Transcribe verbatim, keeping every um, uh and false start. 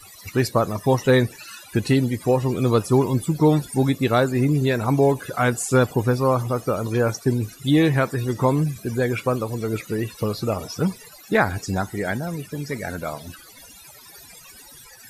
Gesprächspartner vorstellen für Themen wie Forschung, Innovation und Zukunft. Wo geht die Reise hin hier in Hamburg? Als äh, Professor Doktor Andreas Tim Giel, herzlich willkommen. Bin sehr gespannt auf unser Gespräch. Toll, dass du da bist. Ne? Ja, herzlichen Dank für die Einladung. Ich bin sehr gerne da.